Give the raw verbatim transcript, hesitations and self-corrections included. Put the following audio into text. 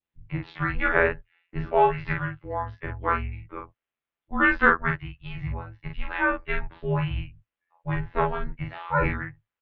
And straight in your head is all these different forms and why you need them. We're going to start with the easy ones. If you have employee, when someone is hired,